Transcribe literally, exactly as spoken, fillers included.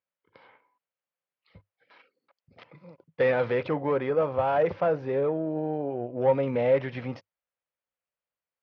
Tem a ver que o gorila vai fazer o, o homem médio de vinte